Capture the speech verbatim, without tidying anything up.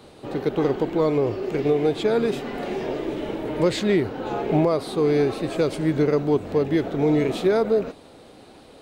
которые по плану предназначались, вошли массовые сейчас виды работ по объектам универсиады.